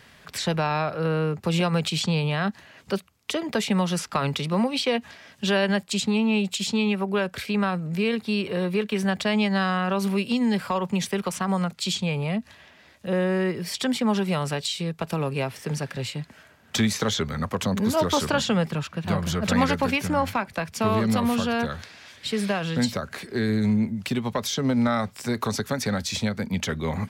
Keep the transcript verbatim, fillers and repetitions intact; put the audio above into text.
trzeba y, poziomy ciśnienia, to czym to się może skończyć? Bo mówi się, że nadciśnienie i ciśnienie w ogóle krwi ma wielki, wielkie znaczenie na rozwój innych chorób niż tylko samo nadciśnienie. Z czym się może wiązać patologia w tym zakresie? Czyli straszymy, na początku no, straszymy. No postraszymy troszkę, tak. Dobrze, znaczy, może powiedzmy o faktach, co, co może faktach. się zdarzyć. No i tak, y, kiedy popatrzymy na te konsekwencje nadciśnienia tętniczego